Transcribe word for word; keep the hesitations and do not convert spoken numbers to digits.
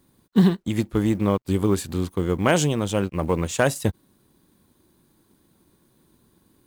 Угу. І, відповідно, з'явилися додаткові обмеження, на жаль, або на щастя.